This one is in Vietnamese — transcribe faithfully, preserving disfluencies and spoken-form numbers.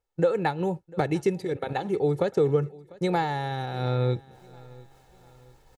đỡ nắng luôn. Bà đi trên thuyền mà nắng thì ôi quá trời luôn. Nhưng mà